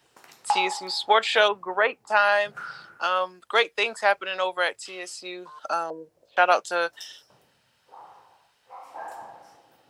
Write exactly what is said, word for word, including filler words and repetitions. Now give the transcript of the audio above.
T S U Sports Show. Great time. Um, great things happening over at T S U. Um, shout out to